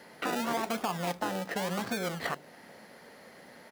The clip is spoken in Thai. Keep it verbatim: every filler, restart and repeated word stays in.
ทานพาราไปสองเม็ดตอนคืนเมื่อคืนค่ะ